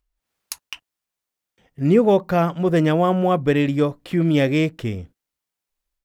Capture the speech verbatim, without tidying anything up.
Nĩ ũgoka mũthenya wa mwambĩrĩrio kiumia gĩkĩ?